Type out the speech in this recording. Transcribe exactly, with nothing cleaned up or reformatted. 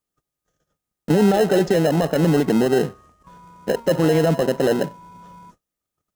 மூணு நாள் கழிச்சு எங்க அம்மா கண்ணு முழிக்கும் போது பெத்த பிள்ளைங்க தான் பக்கத்துல இல்ல.